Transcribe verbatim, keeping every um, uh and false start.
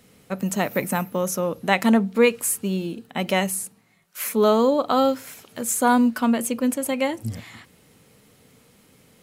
OpenType, for example. So that kind of breaks the, I guess, flow of some combat sequences, I guess. Yeah.